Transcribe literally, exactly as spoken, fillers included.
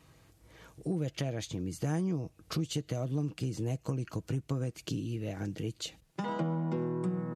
U večerašnjem izdanju čućete odlomke iz nekoliko pripovetki Ive Andrića.